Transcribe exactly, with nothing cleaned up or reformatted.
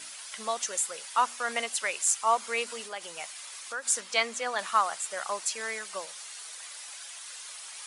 tumultuously, off for a minute's race, all bravely legging it. Burks of Denzil and Hollis their ulterior goal.